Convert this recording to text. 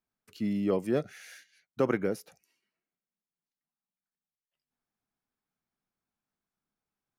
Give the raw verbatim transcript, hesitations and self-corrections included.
w Kijowie. Dobry gest.